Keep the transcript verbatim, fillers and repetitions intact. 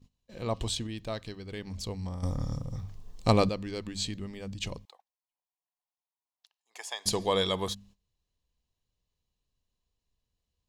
la possibilità che vedremo, insomma, alla W W D C duemiladiciotto. In che senso? Qual è la possibilità?